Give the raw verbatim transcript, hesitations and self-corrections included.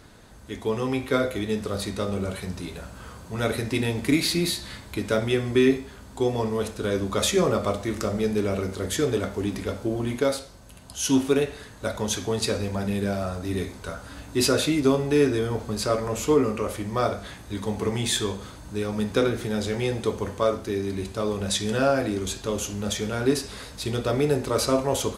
económica que viene transitando la Argentina. Una Argentina en crisis que también ve cómo nuestra educación, a partir también de la retracción de las políticas públicas, sufre las consecuencias de manera directa. Es allí donde debemos pensar no solo en reafirmar el compromiso de aumentar el financiamiento por parte del Estado nacional y de los estados subnacionales, sino también en trazarnos